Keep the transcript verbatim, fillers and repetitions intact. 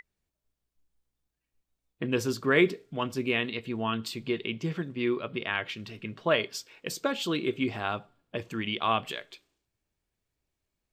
And this is great, once again, if you want to get a different view of the action taking place, especially if you have a three D object.